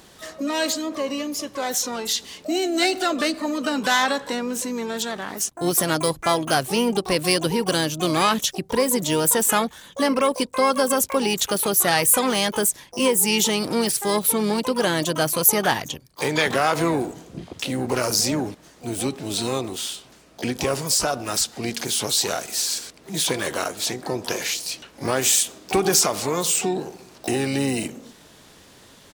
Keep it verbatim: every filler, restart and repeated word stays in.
nós não teríamos situações, e nem tão bem como o Dandara temos em Minas Gerais. O senador Paulo Davim, do P V do Rio Grande do Norte, que presidiu a sessão, lembrou que todas as políticas sociais são lentas e exigem um esforço muito grande da sociedade. É inegável que o Brasil, nos últimos anos, ele tem avançado nas políticas sociais. Isso é inegável, sem conteste. Mas todo esse avanço, ele